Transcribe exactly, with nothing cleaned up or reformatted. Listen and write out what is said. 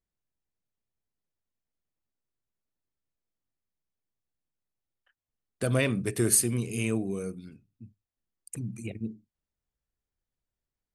تمام. بترسمي ايه و يعني؟